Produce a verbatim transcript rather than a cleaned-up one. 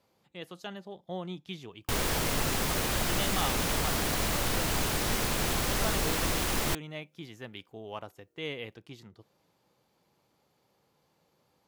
えー、そちらの方に記事を移行して、で、まあ、普通にね、記事全部移行を終わらせて、えっと、記事のと